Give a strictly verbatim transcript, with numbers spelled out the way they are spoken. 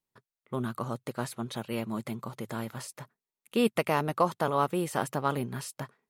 Luna kohotti kasvonsa riemuiten kohti taivasta. Kiittäkäämme kohtaloa viisaasta valinnasta,